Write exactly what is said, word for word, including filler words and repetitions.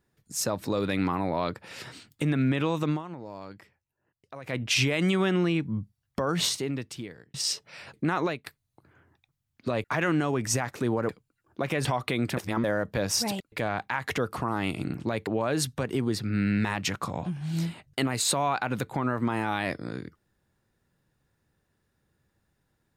self-loathing monologue. In the middle of the monologue, like I genuinely burst into tears. Not like, like I don't know exactly what it like I was talking to the therapist, right. like uh, actor crying, like it was, but it was magical. Mm-hmm. And I saw out of the corner of my eye, uh,